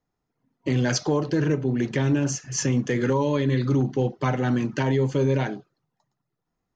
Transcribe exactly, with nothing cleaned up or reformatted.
En las Cortes republicanas se integró en el Grupo Parlamentario Federal.